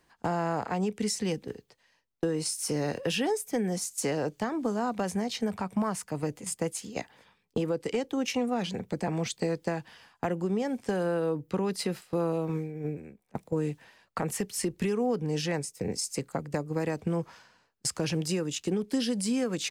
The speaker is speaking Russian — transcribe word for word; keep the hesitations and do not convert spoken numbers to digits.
они преследуют. То есть женственность там была обозначена как маска в этой статье. И вот это очень важно, потому что это аргумент против такой концепции природной женственности, когда говорят, ну, скажем, девочки, ну ты же девочка,